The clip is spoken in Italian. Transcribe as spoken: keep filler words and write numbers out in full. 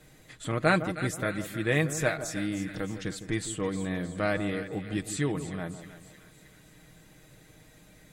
Sono tanti e questa diffidenza si traduce spesso in varie obiezioni. Una